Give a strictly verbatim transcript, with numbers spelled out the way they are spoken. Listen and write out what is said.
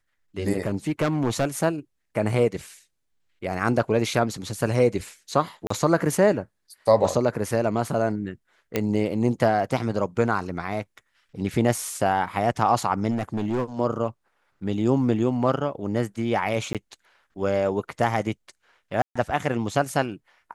لان ليه؟ كان في كام مسلسل كان هادف. يعني عندك ولاد الشمس مسلسل هادف صح، وصل لك رساله. طبعا. وصل لك رساله مثلا ان ان انت تحمد ربنا على اللي معاك، ان في ناس آه، حياتها اصعب منك مليون مره، مليون مليون مره، والناس دي عاشت و- واجتهدت. يعني ده في اخر المسلسل